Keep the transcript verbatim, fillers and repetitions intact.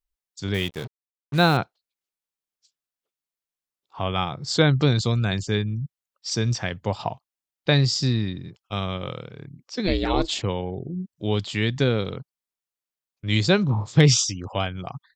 之类的。那好啦，虽然不能说男生身材不好，但是呃，这个要求我觉得女生不会喜欢啦。